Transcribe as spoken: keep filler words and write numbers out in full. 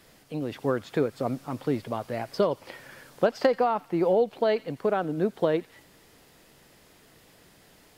English words to it, so I'm, I'm pleased about that. So let's take off the old plate and put on the new plate.